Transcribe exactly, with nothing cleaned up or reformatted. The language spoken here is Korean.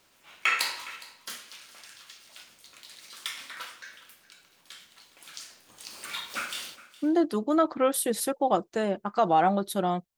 근데 누구나 그럴 수 있을 것 같아. 아까 말한 것처럼